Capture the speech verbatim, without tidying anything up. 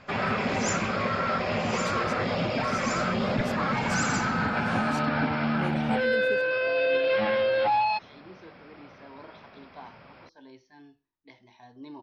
dhexdhexaadnimo